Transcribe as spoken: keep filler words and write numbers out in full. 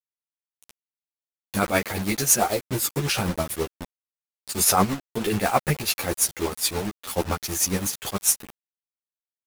Dabei kann jedes Ereignis unscheinbar wirken. Zusammen und in der Abhängigkeitssituation traumatisieren sie trotzdem.